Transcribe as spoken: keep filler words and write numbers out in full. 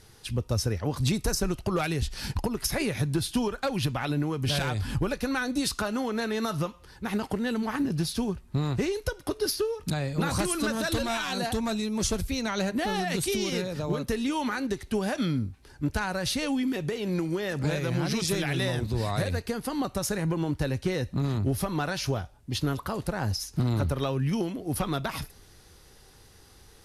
بالتصريح. وقت جيت تسأله تقول له علاش؟ يقول لك صحيح الدستور اوجب على نواب الشعب أيه. ولكن ما عنديش قانون انا ينظم. نحن قلنا لهم عندنا الدستور، هي نطبقوا الدستور، نعطيو المثل الاعلى. انتم اللي مشرفين على هذا الدستور هذا. وانت اليوم عندك تهم نتاع رشاوي ما بين النواب، وهذا موجود في الاعلام. هذا كان فما تصريح بالممتلكات مم. وفما رشوه باش نلقاو تراس، خاطر لو اليوم وفما بحث